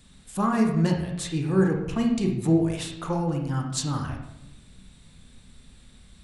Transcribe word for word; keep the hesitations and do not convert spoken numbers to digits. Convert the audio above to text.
Five minutes he heard a plaintive voice calling outside.